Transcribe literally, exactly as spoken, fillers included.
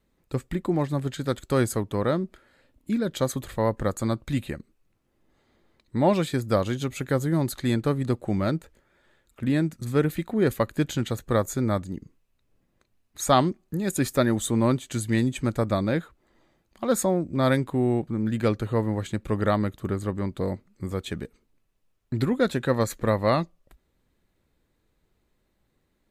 to w pliku można wyczytać, kto jest autorem, ile czasu trwała praca nad plikiem. Może się zdarzyć, że przekazując klientowi dokument, klient zweryfikuje faktyczny czas pracy nad nim. Sam nie jesteś w stanie usunąć czy zmienić metadanych, ale są na rynku legal-techowym właśnie programy, które zrobią to za ciebie. Druga ciekawa sprawa,